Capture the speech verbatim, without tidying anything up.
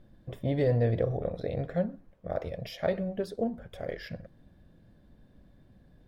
Und wie wir in der Wiederholung sehen können, war die Entscheidung des Unparteiischen.